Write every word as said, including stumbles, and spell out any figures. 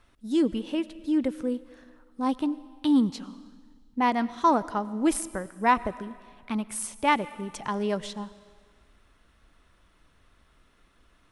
You behaved beautifully, like an angel, Madame Holikov whispered rapidly and ecstatically to Alyosha.